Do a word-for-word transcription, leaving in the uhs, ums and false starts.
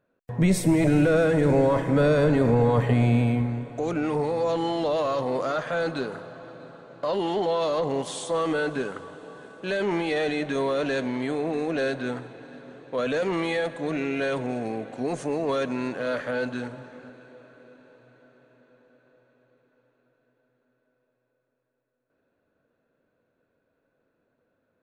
بسم الله الرحمن الرحيم قل هو الله أحد الله الصمد لم يلد ولم يولد ولم يكن له كفوا أحد.